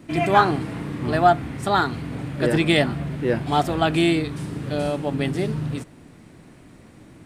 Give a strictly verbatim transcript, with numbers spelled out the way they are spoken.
Dituang lewat selang ke jerigen, yeah. Yeah. Masuk lagi ke pom bensin.